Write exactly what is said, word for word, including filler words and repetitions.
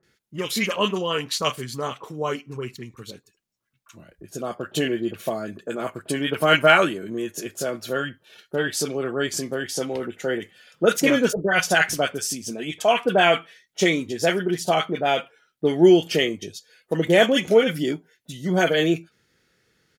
you'll see the underlying stuff is not quite the way it's being presented. Right. It's an opportunity to find an opportunity to find value. I mean, it's, it sounds very, very similar to racing, very similar to trading. Let's get yeah. into some brass tacks about this season. Now, you talked about changes. Everybody's talking about the rule changes. From a gambling point of view, do you have any